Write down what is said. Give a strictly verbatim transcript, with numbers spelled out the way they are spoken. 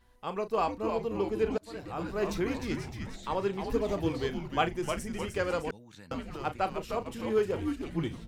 আমরা তো আপনার মতন লোকেদের হাল প্রায় ছেড়ে দিয়েছি। আমাদের মিথ্যে কথা বলবেন, বাড়িতে সিসিটিভি ক্যামেরা আর তারপর সব চুরি হয়ে যাবে। পুলিশ